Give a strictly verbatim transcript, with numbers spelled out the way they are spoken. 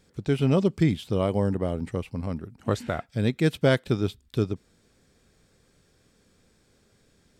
But there's another piece that I learned about in Trust one hundred. What's that? And it gets back to this to the